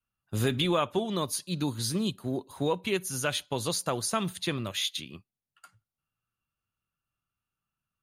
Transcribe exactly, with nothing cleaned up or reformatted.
Wybiła północ i duch znikł, chłopiec zaś pozostał sam w ciemności.